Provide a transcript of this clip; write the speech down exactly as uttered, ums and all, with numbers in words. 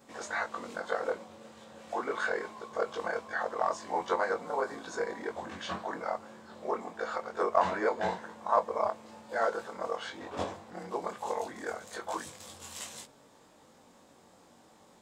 تستحق منا فعلا كل الخير، بالذات جماهير اتحاد العاصمه وجماهير النوادي الجزائريه كل شيء كلها والمنتخبات. الامر يمر عبر اعاده النظر في المنظومه الكرويه ككل.